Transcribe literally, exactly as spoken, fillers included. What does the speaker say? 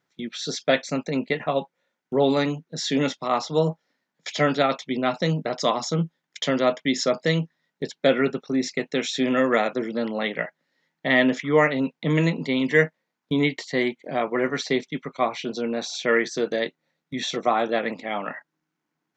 If you suspect something, get help rolling as soon as possible. If it turns out to be nothing, that's awesome. If it turns out to be something, it's better the police get there sooner rather than later. And if you are in imminent danger, you need to take uh, whatever safety precautions are necessary so that you survive that encounter.